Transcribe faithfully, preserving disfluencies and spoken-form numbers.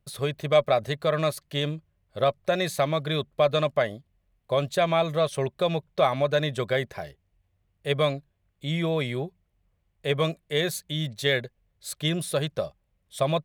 ହୋଇଥିବା ପ୍ରାଧିକରଣ ସ୍କିମ୍ ରପ୍ତାନି ସାମଗ୍ରୀ ଉତ୍ପାଦନ ପାଇଁ କଞ୍ଚାମାଲର ଶୁଳ୍କମୁକ୍ତ ଆମଦାନୀ ଯୋଗାଇଥାଏ ଏବଂ ଇ ଓ ୟୁ ଏବଂ ଏସ୍ ଇ ଜେଡ୍ ସ୍କିମ୍ ସହିତ ସମତୁଲ